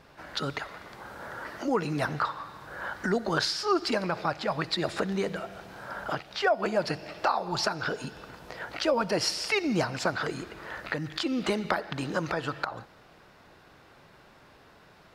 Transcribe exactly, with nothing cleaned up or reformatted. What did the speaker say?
遮掉了，模棱两可。如果是这样的话，教会是要分裂的啊！教会要在道上合一，教会在信仰上合一，跟今天派灵恩派所搞的。